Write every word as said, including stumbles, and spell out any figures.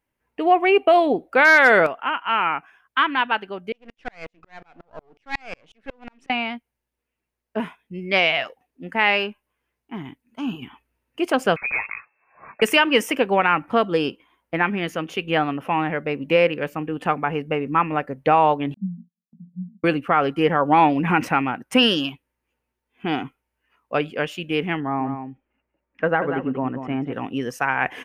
Do a reboot, girl. Uh-uh. I'm not about to go dig in the trash and grab out no old trash. You feel what I'm saying? Uh, no. Okay? God, damn. Get yourself. You see, I'm getting sick of going out in public and I'm hearing some chick yelling on the phone at her baby daddy or some dude talking about his baby mama like a dog and he really probably did her wrong nine times out of ten. Huh. Or, or she did him wrong. Because I really be going to tangent on either side.